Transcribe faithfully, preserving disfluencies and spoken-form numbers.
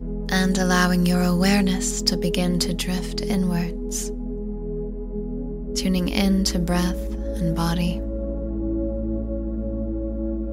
and allowing your awareness to begin to drift inwards, tuning in to breath and body.